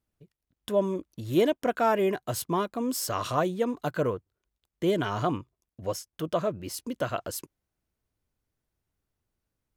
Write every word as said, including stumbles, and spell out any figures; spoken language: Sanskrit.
त्वं येन प्रकारेण अस्माकं साहाय्यम् अकरोत् तेनाहं वस्तुतः विस्मितः अस्मि।